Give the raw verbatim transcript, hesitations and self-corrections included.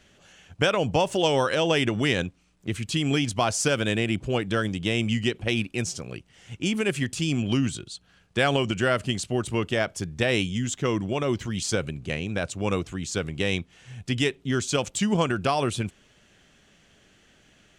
Bet on Buffalo or L A to win. If your team leads by seven at any point during the game, you get paid instantly, even if your team loses. Download the DraftKings Sportsbook app today. Use code one oh three seven game. That's one oh three seven game to get yourself two hundred dollars in